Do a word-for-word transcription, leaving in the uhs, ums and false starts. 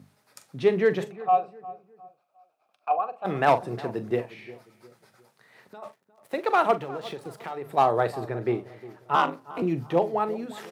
Ginger, just because I want it to melt into the dish. Now, think about how delicious this cauliflower rice is going to be. Um, and you don't want to use